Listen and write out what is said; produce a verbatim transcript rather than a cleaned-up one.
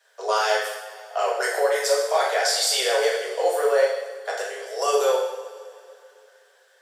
live uh, recordings of the podcast. You see that we have a new overlay, got the new logo.